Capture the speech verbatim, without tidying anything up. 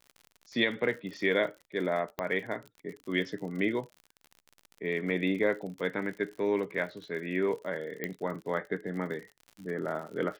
siempre quisiera que la pareja que estuviese conmigo eh, me diga completamente todo lo que ha sucedido eh, en cuanto a este tema de, de, la, de la